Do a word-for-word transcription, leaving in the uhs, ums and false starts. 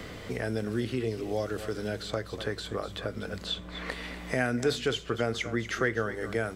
and then reheating the water for the next cycle takes about ten minutes. And this just prevents re-triggering again.